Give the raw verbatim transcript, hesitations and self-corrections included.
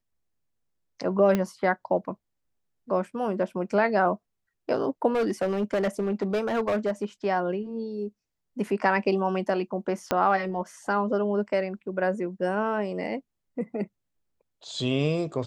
Eu gosto de assistir a Copa. Gosto muito, acho muito legal. Eu, não- como eu disse, eu não entendo assim muito bem, mas eu gosto de assistir ali, de ficar naquele momento ali com o pessoal, a emoção, todo mundo querendo que o Brasil ganhe, né? Sim, com